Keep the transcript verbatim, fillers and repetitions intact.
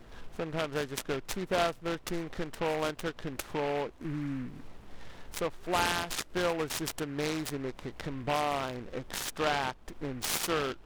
Sometimes I just go two thousand thirteen, Control Enter, Control E. So Flash Fill is just amazing. It can combine, extract, insert,